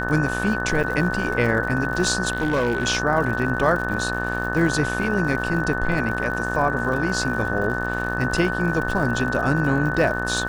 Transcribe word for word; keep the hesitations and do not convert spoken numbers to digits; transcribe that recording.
When the feet tread empty air and the distance below is shrouded in darkness, there is a feeling akin to panic at the thought of releasing the hold and taking the plunge into unknown depths.